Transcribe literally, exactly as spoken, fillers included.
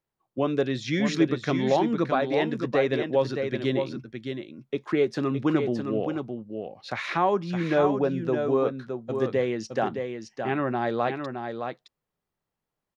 one that has usually that become usually longer become by the end of the day than it was at the beginning, at the beginning, it creates an unwinnable, creates an war. unwinnable war. So how do you so know when you the know work when the of the day is done? Day is done? Anna and I like. Anna and I liked.